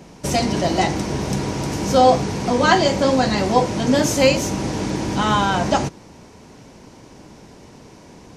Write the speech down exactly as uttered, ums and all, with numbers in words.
Sent to the lab. So a while later when I woke, the nurse says, uh, Doctor